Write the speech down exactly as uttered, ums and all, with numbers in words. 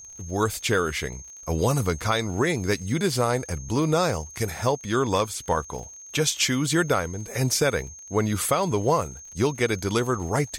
worth cherishing. A one-of-a-kind ring that you design at Blue Nile can help your love sparkle. Just choose your diamond and setting. When you found the one, you'll get it delivered right